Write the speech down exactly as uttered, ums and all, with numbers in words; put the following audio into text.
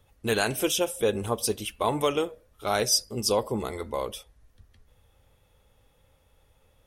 In der Landwirtschaft werden hauptsächlich Baumwolle, Reis und Sorghum angebaut.